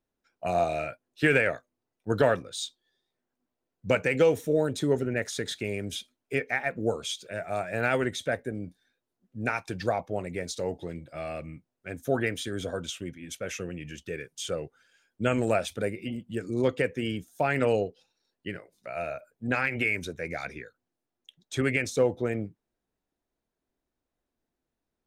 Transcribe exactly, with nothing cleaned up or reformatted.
Uh, here they are, regardless. But they go four and two over the next six games at worst. Uh, and I would expect them not to drop one against Oakland. Um, and four game series are hard to sweep, especially when you just did it. So nonetheless, but I, you look at the final, you know, uh, nine games that they got here, two against Oakland,